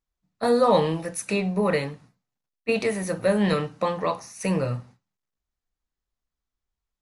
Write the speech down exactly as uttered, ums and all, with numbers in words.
Along with skateboarding, Peters is a well-known punk rock singer.